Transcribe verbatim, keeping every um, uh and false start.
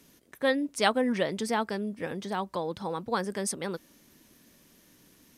跟只要跟人就是要跟人就是要沟通嘛，不管是跟什么样的